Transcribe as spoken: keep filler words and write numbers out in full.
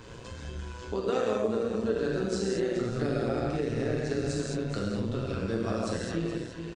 अपने जतन से एक घंटा लगा के है जल से अपने कंधों तक लंबे बाल सेट किए।